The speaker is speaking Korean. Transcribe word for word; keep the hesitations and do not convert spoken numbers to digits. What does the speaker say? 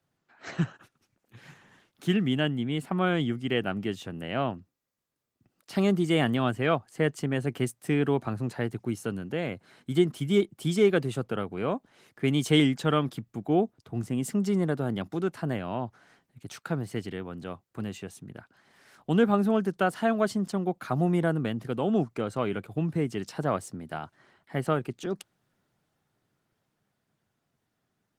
길미나님이 삼월 육일에 남겨주셨네요. 창현 디제이 안녕하세요. 새 아침에서 게스트로 방송 잘 듣고 있었는데 이젠 디제이가 되셨더라고요. 괜히 제 일처럼 기쁘고 동생이 승진이라도 한 양 뿌듯하네요. 이렇게 축하 메시지를 먼저 보내주셨습니다. 오늘 방송을 듣다 사연과 신청곡 가뭄이라는 멘트가 너무 웃겨서 이렇게 홈페이지를 찾아왔습니다. 해서 이렇게 쭉